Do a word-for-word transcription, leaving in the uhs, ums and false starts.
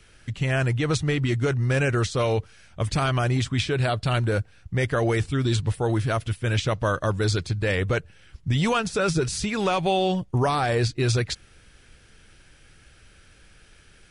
You can, and give us maybe a good minute or so of time on each. We should have time to make our way through these before we have to finish up our, our visit today. But the U N says that sea level rise is ex-